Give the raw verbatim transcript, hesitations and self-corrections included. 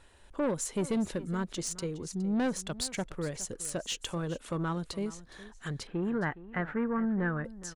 Of course, His Infant Majesty was most obstreperous at such toilet formalities, and he let everyone know it.